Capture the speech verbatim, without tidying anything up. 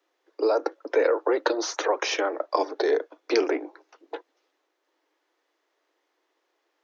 led the reconstruction of the building.